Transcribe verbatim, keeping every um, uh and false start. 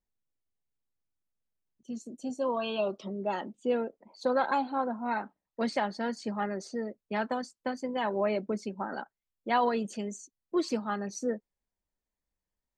其实其实我也有同感，就说到爱好的话，我小时候喜欢的是，然后到到现在我也不喜欢了。然后我以前喜不喜欢的是